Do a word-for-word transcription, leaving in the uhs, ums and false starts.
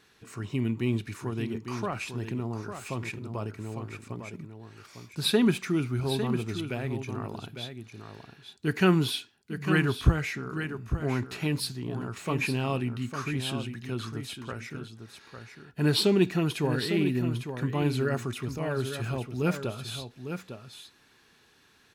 for human beings before they get crushed and they can no longer function. The body can no longer function. The same is true as we hold on to this baggage in our lives. There comes greater pressure, greater pressure, more intensity, and our functionality decreases because of this pressure. And as somebody comes to our aid and combines their efforts with ours to help lift us,